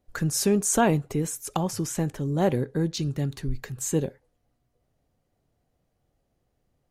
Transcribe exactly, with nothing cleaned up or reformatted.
Concerned scientists also sent a letter urging them to reconsider.